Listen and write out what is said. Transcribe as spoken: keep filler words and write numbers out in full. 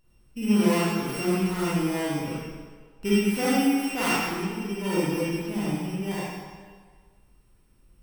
You want to sometime longer. Did the sudden stop you to go where you can do that?